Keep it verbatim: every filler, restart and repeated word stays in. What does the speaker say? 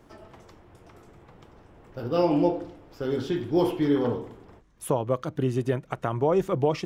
Тогда он мог совершить госпереворот. Собак президент Атамбоев bosh